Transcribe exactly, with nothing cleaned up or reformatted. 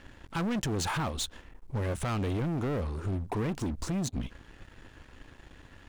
I went to his house, where I found a young girl who greatly pleased me.